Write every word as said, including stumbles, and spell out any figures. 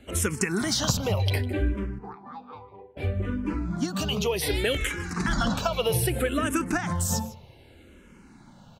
Lots of delicious milk. You can enjoy some milk and uncover the secret life of pets.